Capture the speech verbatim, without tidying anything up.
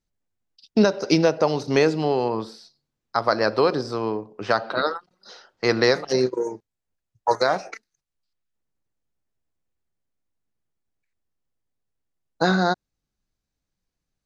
Ainda ainda estão os mesmos avaliadores, o o Jacan, Helena e o Fogaça?